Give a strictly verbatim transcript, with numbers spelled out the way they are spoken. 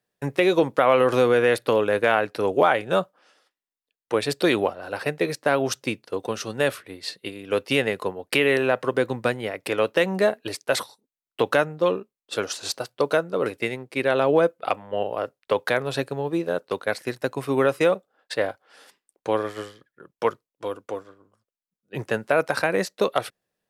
gente que compraba los D V Ds todo legal, todo guay, ¿no? Pues esto igual, a la gente que está a gustito con su Netflix y lo tiene como quiere la propia compañía que lo tenga, le estás tocando, se los estás tocando porque tienen que ir a la web a, mo- a tocar no sé qué movida, tocar cierta configuración, o sea, por, por, por, por intentar atajar esto, al